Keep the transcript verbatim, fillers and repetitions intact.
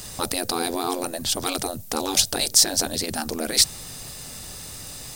tietoa ei voi olla, niin sovelletaan tätä lausetta itseensä, niin siitähän tulee risti.